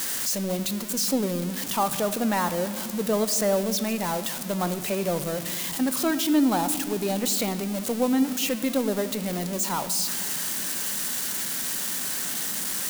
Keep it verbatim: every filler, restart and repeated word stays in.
Son went into the saloon, talked over the matter, the bill of sale was made out, the money paid over, and the clergyman left with the understanding that the woman should be delivered to him at his house.